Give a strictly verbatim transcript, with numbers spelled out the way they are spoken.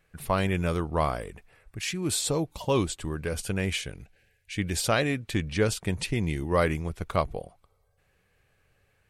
and find another ride, but she was so close to her destination, she decided to just continue riding with the couple.